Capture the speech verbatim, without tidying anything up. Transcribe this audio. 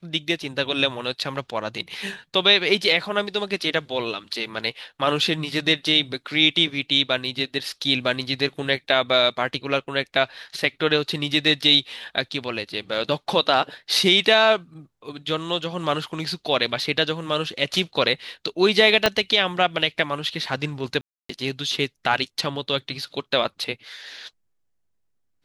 দিক দিয়ে চিন্তা করলে মনে হচ্ছে আমরা পরাধীন। তবে এই যে এখন আমি তোমাকে যেটা বললাম যে মানে মানুষের নিজেদের যে ক্রিয়েটিভিটি বা নিজেদের স্কিল বা নিজেদের কোনো একটা বা পার্টিকুলার কোনো একটা সেক্টরে হচ্ছে নিজেদের যেই আহ, কি বলে যে বা দক্ষতা, সেইটা জন্য যখন মানুষ কোনো কিছু করে বা সেটা যখন মানুষ অ্যাচিভ করে, তো ওই জায়গাটা থেকে আমরা মানে একটা মানুষকে স্বাধীন বলতে পারি, যেহেতু সে তার ইচ্ছা মতো একটা কিছু করতে পারছে।